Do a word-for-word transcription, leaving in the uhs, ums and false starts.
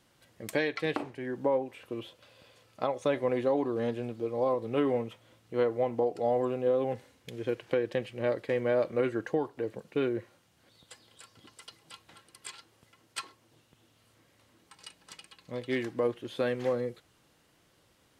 And pay attention to your bolts, because I don't think on these older engines, but a lot of the new ones, you have one bolt longer than the other one. You just have to pay attention to how it came out, and those are torqued different too. I think these are both the same length.